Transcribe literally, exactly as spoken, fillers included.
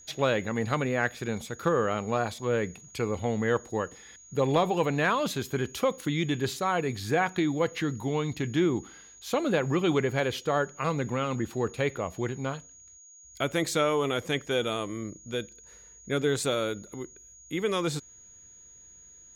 leg. I mean, how many accidents occur on last leg to the home airport? The level of analysis that it took for you to decide exactly what you're going to do, some of that really would have had to start on the ground before takeoff, would it not? I think so, and I think that um, that you know, there's a even though this is